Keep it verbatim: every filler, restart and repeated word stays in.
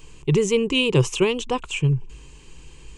It is indeed a strange doctrine.